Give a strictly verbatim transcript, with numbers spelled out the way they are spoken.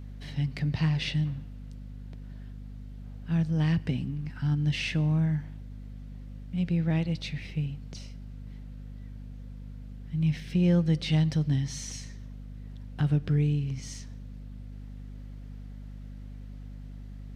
and compassion are lapping on the shore, maybe right at your feet. And you feel the gentleness of a breeze.